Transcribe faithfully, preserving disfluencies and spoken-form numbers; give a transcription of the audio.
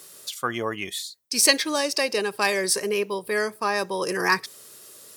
for your use. Decentralized identifiers enable verifiable interaction